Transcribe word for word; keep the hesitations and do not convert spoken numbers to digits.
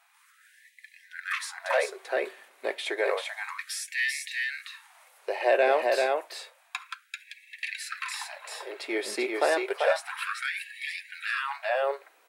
Nice and tight. Nice and tight. Next, you're going to extend the head out, the head out into your C clamp. Adjust it right, down, down.